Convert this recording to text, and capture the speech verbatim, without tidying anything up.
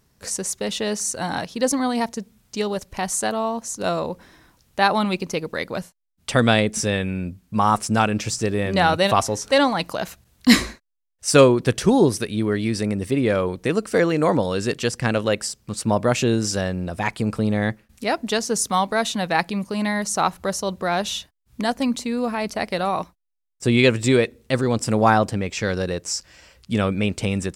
suspicious. Uh, he doesn't really have to deal with pests at all, so that one we can take a break with. Termites and moths not interested in no, they fossils? They don't like Cliff. So the tools that you were using in the video, they look fairly normal. Is it just kind of like small brushes and a vacuum cleaner? Yep, just a small brush and a vacuum cleaner, soft bristled brush. Nothing too high-tech at all. So you got to do it every once in a while to make sure that it's, you know, maintains its